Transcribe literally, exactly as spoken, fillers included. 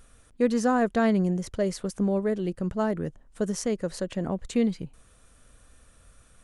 Your desire of dining in this place was the more readily complied with, for the sake of such an opportunity.